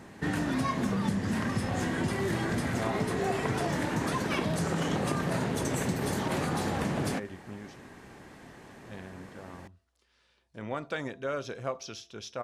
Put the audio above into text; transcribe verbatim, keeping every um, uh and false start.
Music. And, um, and one thing it does, it helps us to stop